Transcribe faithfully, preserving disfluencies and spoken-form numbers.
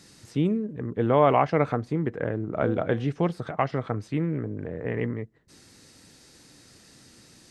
سين اللي هو ال عشرة خمسين بتاع الجي فورس عشرة خمسين من يعني